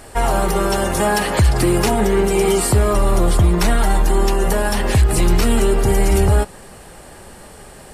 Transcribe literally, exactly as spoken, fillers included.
ты